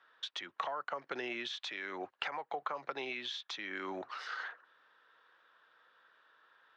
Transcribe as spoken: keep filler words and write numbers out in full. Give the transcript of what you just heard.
to car companies, to chemical companies, to